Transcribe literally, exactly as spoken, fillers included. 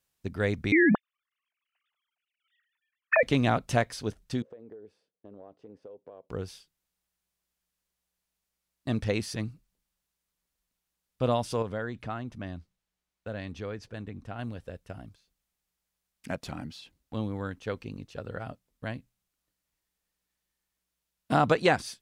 the gray beard, picking out texts with two fingers and watching soap operas and pacing, but also a very kind man that I enjoyed spending time with at times. At times. When we weren't choking each other out, right? Uh, but yes,